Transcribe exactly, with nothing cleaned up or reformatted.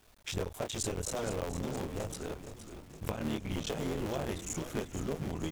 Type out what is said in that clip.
și de a o face să răsară la o nouă viață, va neglija el oare sufletul omului?